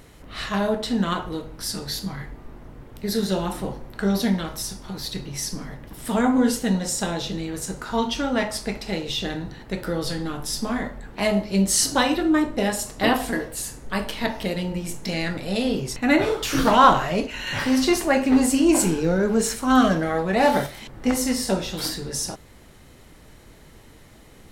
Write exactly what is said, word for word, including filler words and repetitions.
How to not look so smart. This was awful. Girls are not supposed to be smart. Far worse than misogyny, it was a cultural expectation that girls are not smart. And in spite of my best efforts, I kept getting these damn A's. And I didn't try. It was just like it was easy or it was fun or whatever. This is social suicide.